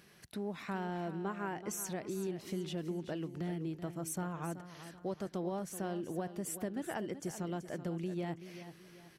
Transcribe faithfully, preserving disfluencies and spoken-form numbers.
مفتوحة مع إسرائيل في الجنوب اللبناني تتصاعد وتتواصل وتستمر الاتصالات الدولية